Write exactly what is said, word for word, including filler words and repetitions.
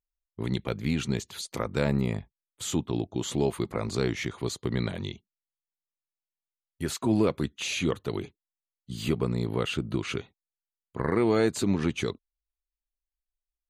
В неподвижность, в страдания, в сутолоку слов и пронзающих воспоминаний. «Эскулапы чертовы! Ебаные ваши души! Прорывается мужичок!»